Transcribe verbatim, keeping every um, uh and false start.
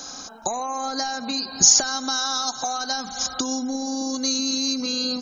قال بئس ما خلفتموني من